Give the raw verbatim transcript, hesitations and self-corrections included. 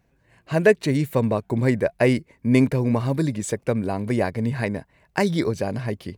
ꯍꯟꯗꯛ ꯆꯍꯤ ꯐꯝꯕꯥꯛ ꯀꯨꯝꯍꯩꯗ ꯑꯩ ꯅꯤꯡꯊꯧ ꯃꯍꯥꯕꯂꯤꯒꯤ ꯁꯛꯇꯝ ꯂꯥꯡꯕ ꯌꯥꯒꯅꯤ ꯍꯥꯏꯅ ꯑꯩꯒꯤ ꯑꯣꯖꯥꯅ ꯍꯥꯏꯈꯤ꯫